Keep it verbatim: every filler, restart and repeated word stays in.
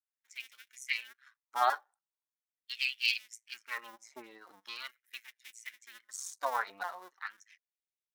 to look the same, but E A Games is going to give FIFA twenty seventeen a story mode, and